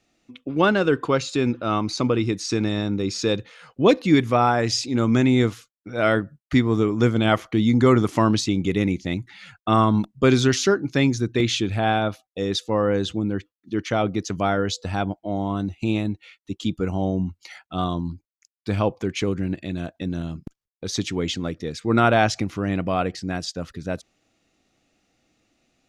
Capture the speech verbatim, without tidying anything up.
One other question um, somebody had sent in. They said, "What do you advise?" You know, many of our people that live in Africa, you can go to the pharmacy and get anything. Um, but is there certain things that they should have as far as when their their child gets a virus to have on hand to keep at home um, to help their children in a in a, a situation like this? We're not asking for antibiotics and that stuff because that's